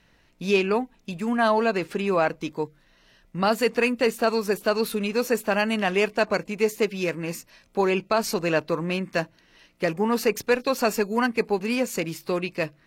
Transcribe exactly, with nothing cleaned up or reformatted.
hielo y una ola de frío ártico. Más de treinta estados de Estados Unidos estarán en alerta a partir de este viernes por el paso de la tormenta, que algunos expertos aseguran que podría ser histórica.